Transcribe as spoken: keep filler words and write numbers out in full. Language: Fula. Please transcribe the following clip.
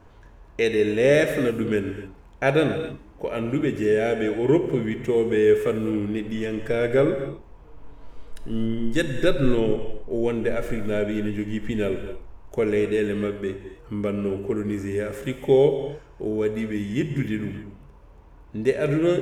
eɗe leefna ɗumen adana ko anduɓe jeeyaɓe Europe wittoɓe fannu neɗɗiyankagal jeddatno wonde Afrique naaɓe ina jogui pinal ko leyɗele mabɓe banno colonisé Afrique o waɗiɓe yeddude ɗum nde aduna